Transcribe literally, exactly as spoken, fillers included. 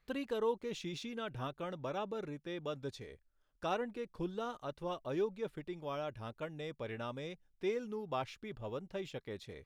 ખાતરી કરો કે શીશીના ઢાંકણ બરાબર રીતે બંધ છે, કારણ કે ખુલ્લા અથવા અયોગ્ય ફિટિંગવાળા ઢાંકણને પરિણામે તેલનું બાષ્પીભવન થઈ શકે છે.